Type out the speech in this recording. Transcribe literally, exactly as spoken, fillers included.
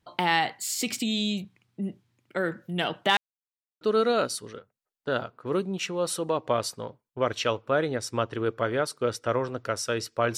at sixty... or no, that... Второй раз уже. Так, вроде ничего особо опасного, ворчал парень, осматривая повязку и осторожно касаясь пальцем